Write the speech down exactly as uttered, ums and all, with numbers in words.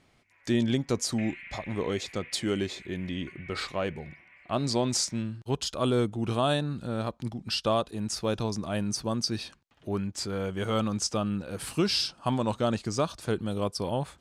Den Link dazu packen wir euch natürlich in die Beschreibung. Ansonsten rutscht alle gut rein, äh, habt einen guten Start in zweitausendeinundzwanzig und äh, wir hören uns dann äh, frisch, haben wir noch gar nicht gesagt, fällt mir gerade so auf,